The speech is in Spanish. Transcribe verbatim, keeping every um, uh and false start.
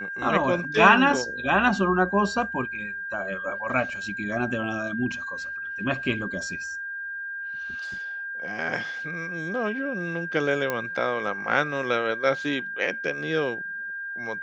No, no, bueno, ganas, ganas son una cosa porque estás borracho, así que ganas te van a dar de muchas cosas, pero el tema es qué es lo que haces. Ah, no, yo nunca le he levantado la mano, la verdad sí, he tenido como